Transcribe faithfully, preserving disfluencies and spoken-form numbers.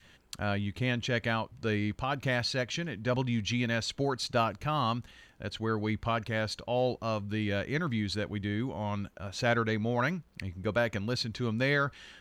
Uh, you can check out the podcast section at W G N S sports dot com. That's where we podcast all of the uh, interviews that we do on uh, Saturday morning. You can go back and listen to them there.